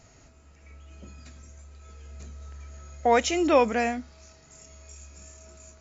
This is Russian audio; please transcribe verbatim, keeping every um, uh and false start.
очень доброе